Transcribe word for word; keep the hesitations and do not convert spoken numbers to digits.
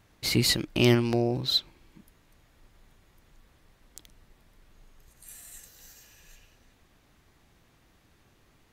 See some animals.